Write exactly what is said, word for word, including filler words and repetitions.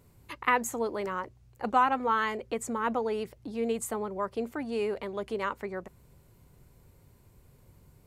Absolutely not. Bottom line, it's my belief you need someone working for you and looking out for your